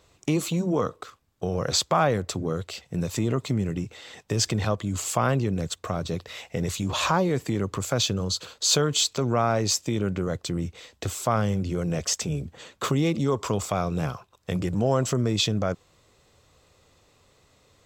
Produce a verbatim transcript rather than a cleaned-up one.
If you work or aspire to work in the theater community, this can help you find your next project. And if you hire theater professionals, search the Rise Theater Directory to find your next team. Create your profile now and get more information by